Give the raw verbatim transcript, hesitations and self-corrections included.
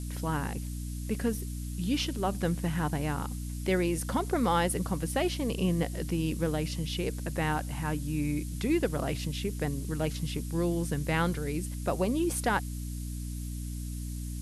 flag, because you should love them for how they are. There is compromise and conversation in the relationship about how you do the relationship and relationship rules and boundaries. But when you start